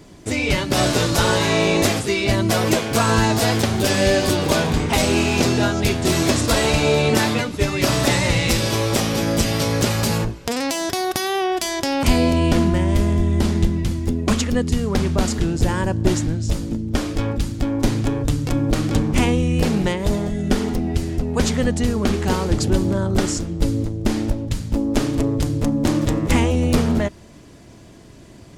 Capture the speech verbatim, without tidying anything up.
The end of the line, it's the end of your private little world. Hey, don't need to explain, I can feel your pain. Hey man, what you gonna do when your boss goes out of business? Hey man, what you gonna do when your colleagues will not listen?